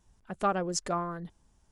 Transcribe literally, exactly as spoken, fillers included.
I thought I was gone.